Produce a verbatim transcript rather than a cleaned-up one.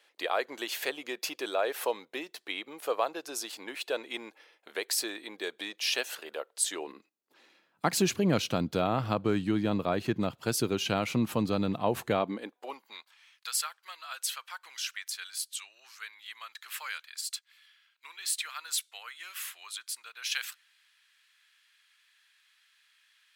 Die eigentlich fällige Titelei vom Bildbeben verwandelte sich nüchtern in Wechsel in der Bild-Chefredaktion. Axel Springer stand da, habe Julian Reichelt nach Presserecherchen von seinen Aufgaben entbunden. Das sagt man als Verpackungsspezialist so, wenn jemand gefeuert ist. Nun ist Johannes Boye Vorsitzender der Chef.